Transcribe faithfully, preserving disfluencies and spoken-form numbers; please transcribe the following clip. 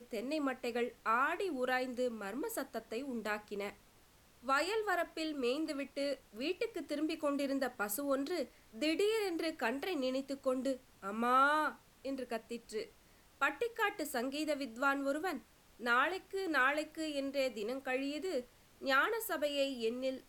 தென்னை மட்டைகள் ஆடி உராய்ந்து மர்ம சத்தத்தை உண்டாக்கின. வயல் வரப்பில் மேய்ந்துவிட்டு வீட்டுக்கு திரும்பிக் கொண்டிருந்த பசு ஒன்று திடீரென்று கன்றை நினைத்து கொண்டு அம்மா என்று கத்திற்று. பட்டிக்காட்டு சங்கீத வித்வான் ஒருவன் நாளைக்கு நாளைக்கு என்றே தினம் கழியது ஞான சபையை எண்ணில்